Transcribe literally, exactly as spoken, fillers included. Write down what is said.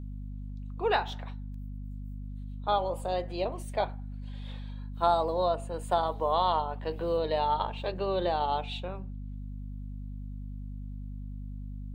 Гуляшка. Голосовая девушка. Голосовая собака. Гуляша, гуляша.